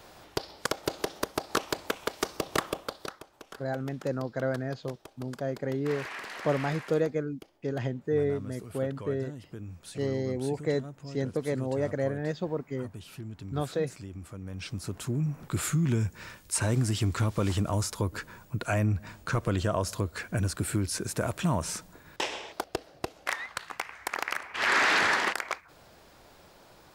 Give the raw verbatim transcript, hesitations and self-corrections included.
Realmente no creo en eso, nunca he creído. Por más historia que, el, que la gente me cuente, que busque, siento que no voy a creer en eso porque no sé. Das Leben von Menschen zu tun. Gefühle zeigen sich im körperlichen Ausdruck und ein körperlicher Ausdruck eines Gefühls ist der Applaus.